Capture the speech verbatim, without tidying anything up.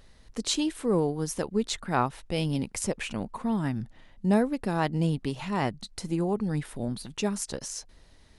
The chief rule was that witchcraft being an exceptional crime, no regard need be had to the ordinary forms of justice.